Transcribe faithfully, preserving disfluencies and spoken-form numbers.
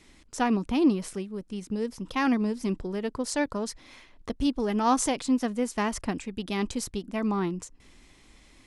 Simultaneously with these moves and counter-moves in political circles, the people in all sections of this vast country began to speak their minds.